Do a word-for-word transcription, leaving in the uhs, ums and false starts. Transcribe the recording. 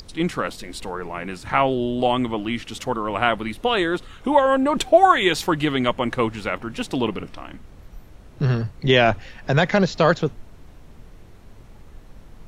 interesting storyline is how long of a leash does Tortorella have with these players who are notorious for giving up on coaches after just a little bit of time. Mm-hmm. Yeah, and that kind of starts with